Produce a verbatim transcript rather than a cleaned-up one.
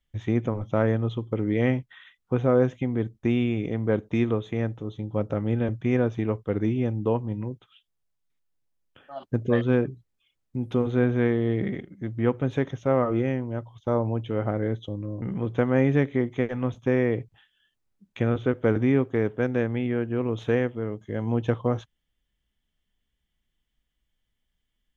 Sí, todo me estaba yendo súper bien. Pues sabes que invertí, invertí los ciento cincuenta mil lempiras y los perdí en dos minutos. Entonces, entonces eh, yo pensé que estaba bien, me ha costado mucho dejar esto, ¿no? Usted me dice que, que no esté, que no esté perdido, que depende de mí, yo, yo lo sé, pero que hay muchas cosas